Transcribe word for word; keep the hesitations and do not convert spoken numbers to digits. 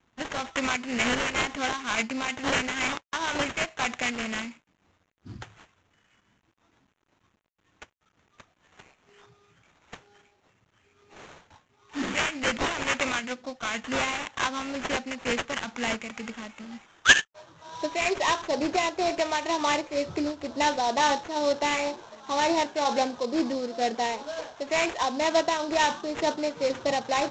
Soft टमाटर नहीं लेना है, थोड़ा हार्ड टमाटर लेना है। अब हमें इसे कट कर लेना है। देखिए हमने टमाटर को काट लिया है। अब हम इसे अपने फेस पर अप्लाई करके दिखाते हैं। तो फ्रेंड्स, आप सभी जानते हैं टमाटर हमारे फेस के लिए कितना ज़्यादा अच्छा होता है, हमारी हर प्रॉब्लम को भी दूर करता है। तो फ्रेंड्स, अब मैं बताऊंगी आपको इसे अपने फेस पर अप्लाई